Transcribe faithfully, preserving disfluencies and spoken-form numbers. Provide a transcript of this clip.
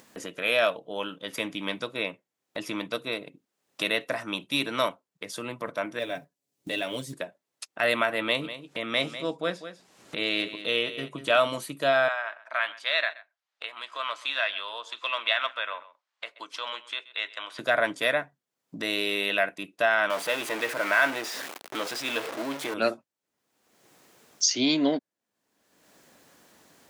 se crea o, o el sentimiento que, el sentimiento que quiere transmitir, ¿no? Eso es lo importante de la, de la música. Además de México, en México, pues, eh, he escuchado música ranchera, es muy conocida. Yo soy colombiano, pero escucho mucho este, música ranchera del artista, no sé, Vicente Fernández. No sé si lo escuches. Claro. Sí, no.